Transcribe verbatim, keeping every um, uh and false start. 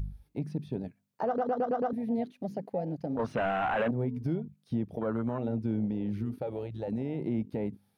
exceptionnel. Alors, alors, vu venir, tu penses à quoi notamment ? Je pense à Alan Wake deux, qui est probablement l'un de mes jeux favoris de l'année et qui a été